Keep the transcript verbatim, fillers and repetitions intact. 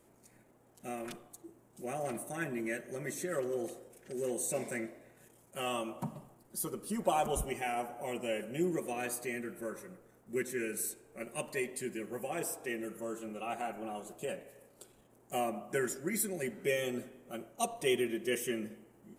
Um, while I'm finding it, let me share a little, a little something. Um, so the Pew Bibles we have are the New Revised Standard Version, which is an update to the Revised Standard Version that I had when I was a kid. Um, there's recently been an updated edition